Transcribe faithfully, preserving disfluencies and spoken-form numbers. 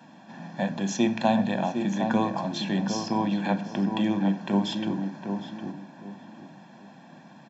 At the same time, there are physical constraints, so you have to deal with those two.